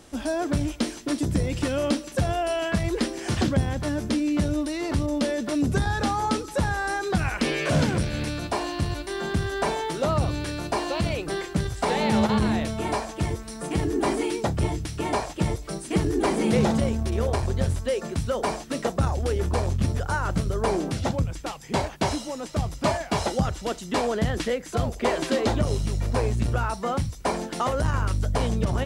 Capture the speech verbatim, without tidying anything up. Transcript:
Hurry, won't you take your time? I'd rather be a little late than dead on time. Look, think, stay alive. Get, get, skimizzy, get, get, get, skimizzy. Hey, take me home, but just take it slow. Think about where you're going, keep your eyes on the road. You wanna stop here, you wanna stop there. Watch what you're doing and take some care. Say, yo, you crazy driver, our lives are in your hands.